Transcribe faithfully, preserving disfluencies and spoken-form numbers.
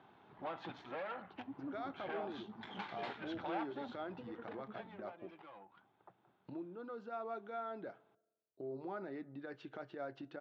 Once it's there, nga kabone afuuka nti ye Kabaka addako. Mu nnono z'Abaganda omwana yeddira kika kya kita